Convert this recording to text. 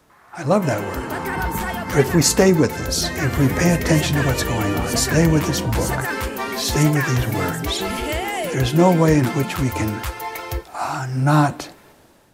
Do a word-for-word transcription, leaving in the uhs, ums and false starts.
I love that word. If we stay with this, if we pay attention to what's going on, stay with this book, stay with these words, there's no way in which we can uh, not